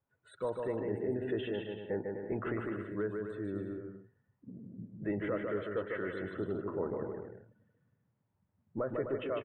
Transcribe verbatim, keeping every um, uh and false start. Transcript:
Sculpting is inefficient and, and increases risk to the intractable structures, including the cornea. My favorite chop